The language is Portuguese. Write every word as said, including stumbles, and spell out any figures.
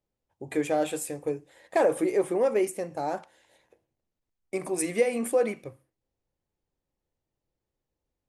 O que eu já acho assim uma coisa. Cara, eu fui, eu fui uma vez tentar, inclusive aí em Floripa.